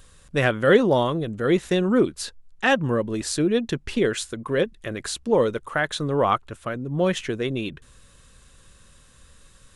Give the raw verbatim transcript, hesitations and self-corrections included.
They have very long and very thin roots, admirably suited to pierce the grit and explore the cracks in the rock to find the moisture they need.